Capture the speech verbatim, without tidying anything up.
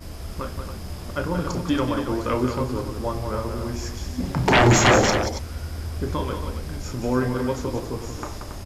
Like, I don't want to complete all my goals, I always want to have one where I always keep. If not, like, it's boring, then what's the purpose?